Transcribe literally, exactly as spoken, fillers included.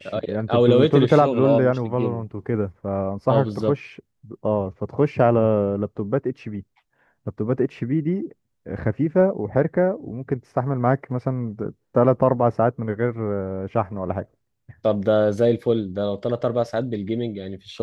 يعني انت بت- اولويه بتقول بتلعب للشغل، اه لول يعني مش للجيمنج. وفالورانت وكده، اه فانصحك بالظبط. تخش. اه فتخش على لابتوبات اتش بي. لابتوبات اتش بي دي خفيفة وحركة، وممكن تستحمل معاك مثلا تلات أربع ساعات من غير آه، شحن ولا حاجة. طب ده زي الفل، ده لو تلات اربع ساعات بالجيمنج يعني في